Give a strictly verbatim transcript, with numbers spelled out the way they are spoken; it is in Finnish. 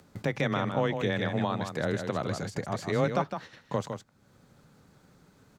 tekemään oikein ja humaanisti ja ystävällisesti asioita, koska